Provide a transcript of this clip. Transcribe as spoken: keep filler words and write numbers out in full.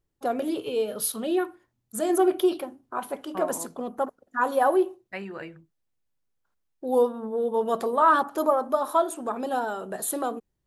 تعملي إيه الصينيه زي نظام الكيكه، عارفه اه الكيكه، بس اه. تكون الطبقه عاليه قوي. ايوه ايوه. وبطلعها بتبرد بقى خالص، وبعملها بقسمها